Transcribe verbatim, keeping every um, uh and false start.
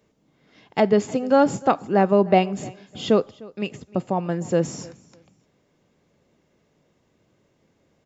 at the single stock level banks showed mixed performances